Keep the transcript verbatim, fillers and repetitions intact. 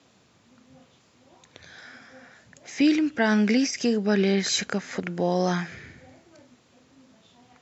фильм про английских болельщиков футбола